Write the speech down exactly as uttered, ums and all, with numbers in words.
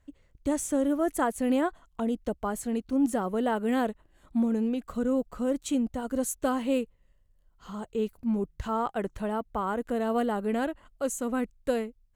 त्या सर्व चाचण्या आणि तपासणीतून जावं लागणार म्हणून मी खरोखर चिंताग्रस्त आहे. हा एक मोठा अडथळा पार करावा लागणार असं वाटतंय.